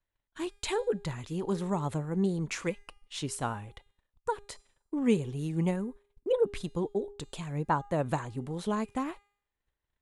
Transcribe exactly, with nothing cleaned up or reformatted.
"I told Daddy it was rather a mean trick," she sighed. "But really, you know, new people ought to carry about their valuables like that."